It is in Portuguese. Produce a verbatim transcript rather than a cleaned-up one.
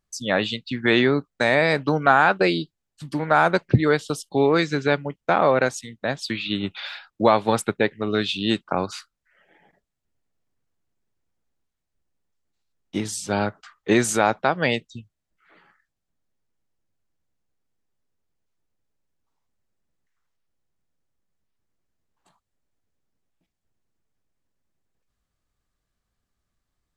Sim, a gente veio, né, do nada e do nada criou essas coisas, é muito da hora, assim, né, surgir o avanço da tecnologia e tal. Exato, exatamente.